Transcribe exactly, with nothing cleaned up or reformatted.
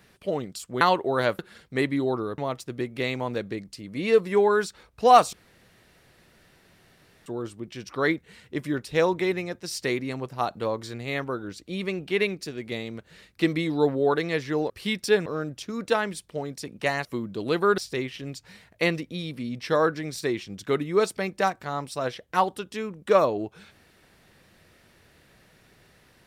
points out or have maybe order watch the big game on that big T V of yours. Plus, stores, which is great if you're tailgating at the stadium with hot dogs and hamburgers. Even getting to the game can be rewarding as you'll pizza and earn two times points at gas food delivered stations and E V charging stations. Go to usbank.com slash altitude go.